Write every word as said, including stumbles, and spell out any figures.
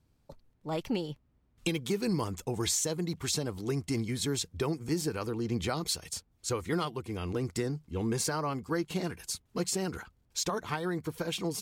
Like me. In a given month, over seventy percent of LinkedIn users don't visit other leading job sites. So if you're not looking on LinkedIn, you'll miss out on great candidates like Sandra. Start hiring professionals